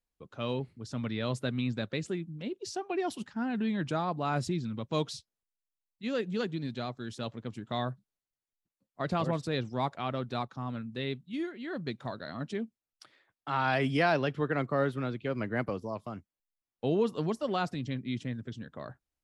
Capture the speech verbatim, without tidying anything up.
co with somebody else, that means that basically maybe somebody else was kind of doing your job last season. But folks, you like you like doing the job for yourself when it comes to your car. Our towels want to say is rock auto dot com. And Dave, you're you're a big car guy, aren't you? Uh yeah, I liked working on cars when I was a kid with my grandpa. It was a lot of fun. What was what's the last thing you changed you changed and fixing your car?